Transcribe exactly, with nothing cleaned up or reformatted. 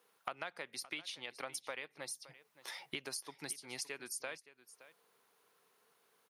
Однако обеспечение транспарентности и доступности не следует ставить